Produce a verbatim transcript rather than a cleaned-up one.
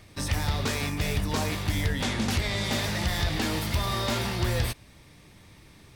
How they make light beer, you can't have no fun with.